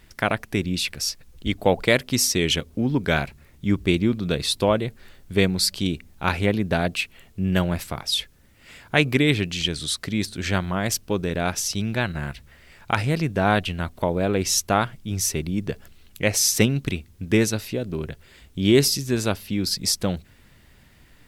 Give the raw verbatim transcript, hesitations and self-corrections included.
características. E qualquer que seja o lugar e o período da história, vemos que a realidade não é fácil. A Igreja de Jesus Cristo jamais poderá se enganar. A realidade na qual ela está inserida é sempre desafiadora. E esses desafios estão